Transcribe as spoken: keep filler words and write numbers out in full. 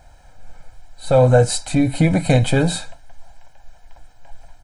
So that's two cubic inches